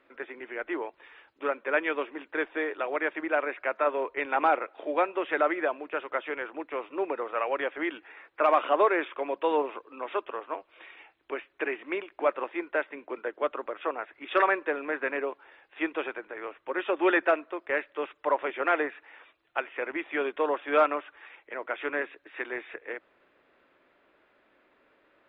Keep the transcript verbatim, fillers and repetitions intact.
significativo. Durante el año dos mil trece, la Guardia Civil ha rescatado en la mar, jugándose la vida en muchas ocasiones, muchos números de la Guardia Civil, trabajadores como todos nosotros, ¿no? Pues tres mil cuatrocientas cincuenta y cuatro personas, y solamente en el mes de enero ciento setenta y dos. Por eso duele tanto que a estos profesionales al servicio de todos los ciudadanos en ocasiones se les... Eh,